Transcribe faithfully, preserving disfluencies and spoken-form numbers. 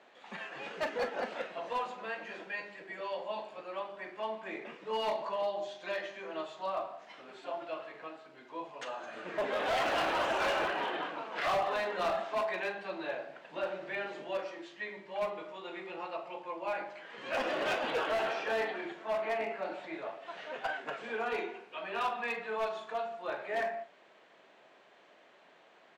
A first match is meant to be all hog for the rumpy pumpy, no all cold stretched out in a slab. But there's some dirty cunts that would go for that. I blame that fucking internet, letting bairns watch extreme porn before they've even had a proper wank. That shite would fuck any cunt feeder. Too right. I mean, I've made the odd scud flick, eh?